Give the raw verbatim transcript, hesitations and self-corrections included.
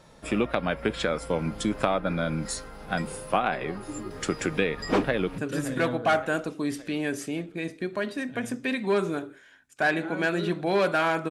If you look at my pictures from two thousand five to today, don't I look... Você não precisa se preocupar tanto com o espinho assim, porque o espinho pode ser, pode ser perigoso, né? Você tá ali comendo de boa, dá uma